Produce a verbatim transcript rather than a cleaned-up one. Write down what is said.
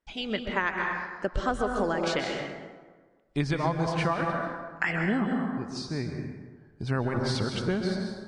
Payment pack, the puzzle collection. Is it on this chart? I don't know. Let's see. Is there a way to search this?